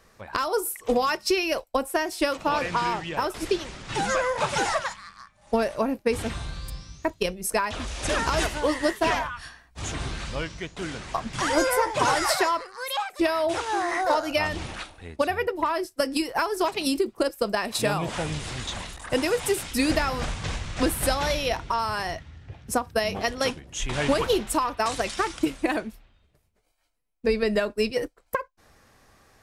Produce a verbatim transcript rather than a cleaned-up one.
I was watching, what's that show called? Uh, I was thinking... what, what a face of... God damn you, Sky. I was, what's that? Uh, what's that pawn shop show called again? Whatever the pawn... Like, you, I was watching YouTube clips of that show. And there was this dude that was selling uh, something. And, like, when he talked, I was like, God damn. Don't even know.